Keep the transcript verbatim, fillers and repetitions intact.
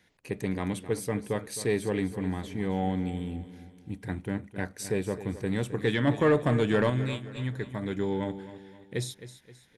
que tengamos pues tanto acceso a la información y, y tanto acceso a contenidos, porque yo me acuerdo cuando yo era un niño que cuando yo es,